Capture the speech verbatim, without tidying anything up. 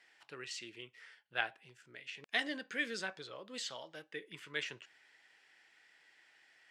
after receiving that information. And in the previous episode, we saw that the information